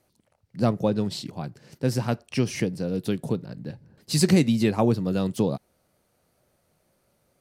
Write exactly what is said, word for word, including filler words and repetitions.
让观众喜欢，但是他就选择了最困难的。其实可以理解他为什么这样做了。